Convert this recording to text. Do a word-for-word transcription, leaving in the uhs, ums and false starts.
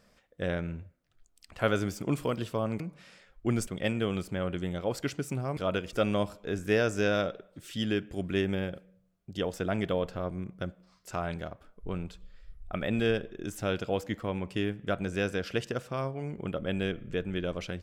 ähm, teilweise ein bisschen unfreundlich waren und es zum Ende und es mehr oder weniger rausgeschmissen haben. Gerade ich dann noch sehr, sehr viele Probleme, die auch sehr lang gedauert haben, beim Zahlen gab. Und am Ende ist halt rausgekommen, okay, wir hatten eine sehr, sehr schlechte Erfahrung und am Ende werden wir da wahrscheinlich